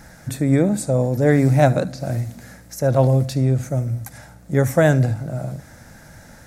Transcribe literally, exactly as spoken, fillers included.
to you. So there you have it. I said hello to you from your friend, uh,